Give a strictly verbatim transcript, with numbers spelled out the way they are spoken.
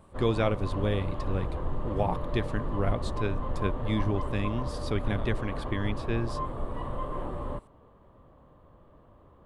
goes out of his way to like walk different routes to, to usual things so he can have different experiences.